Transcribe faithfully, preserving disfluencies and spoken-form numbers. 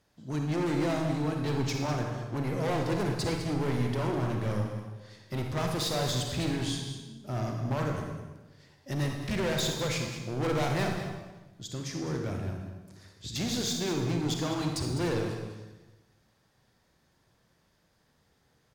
When you were young, you went and did what you wanted. When you're old, they're going to take you where you don't want to go. And he prophesies Peter's uh, martyrdom. And then Peter asks the question, well, what about him? He says, don't you worry about him. Because Jesus knew he was going to live